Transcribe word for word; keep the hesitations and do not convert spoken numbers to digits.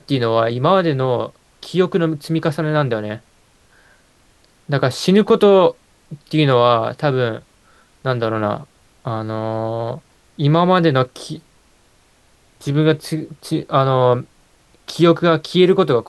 ていうのは今までの記憶の積み重ねなんだよね。だから死ぬことっていうのは多分、なんだろうな、あのー今までのき、自分がつ、つ、あのー記憶が消えることが